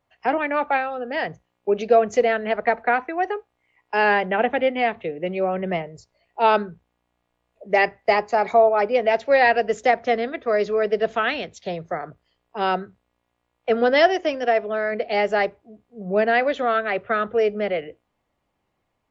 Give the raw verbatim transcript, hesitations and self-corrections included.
How do I know if I own the men's? Would you go and sit down and have a cup of coffee with them? Uh, not if I didn't have to. Then you own the men's. Um, that that's that whole idea. That's where out of the step ten inventories where the defiance came from. Um, and one other thing that I've learned as I, when I was wrong, I promptly admitted it.